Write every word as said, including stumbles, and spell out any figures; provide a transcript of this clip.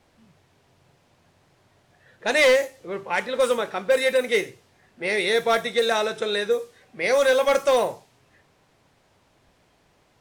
కానీ ఇప్పుడు పార్టీల కోసం కంపేర్ చేయడానికి ఇది మేము ఏ పార్టీకి వెళ్ళే ఆలోచన లేదు, మేము నిలబడతాం.